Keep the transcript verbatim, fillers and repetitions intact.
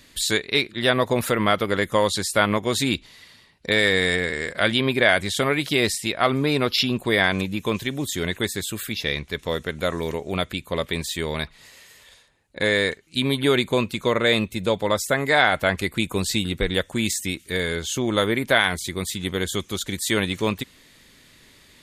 e gli hanno confermato che le cose stanno così. Eh, agli immigrati sono richiesti almeno cinque anni di contribuzione, questo è sufficiente poi per dar loro una piccola pensione. Eh, i migliori conti correnti dopo la stangata, anche qui consigli per gli acquisti eh, sulla Verità, anzi consigli per le sottoscrizioni di conti